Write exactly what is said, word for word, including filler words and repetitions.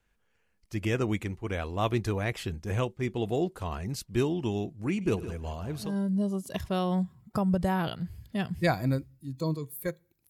Together we can put our love into action to help people of all kinds build or rebuild their lives. Uh, dat het echt wel kan bedaren. Ja, ja en uh, je toont ook vet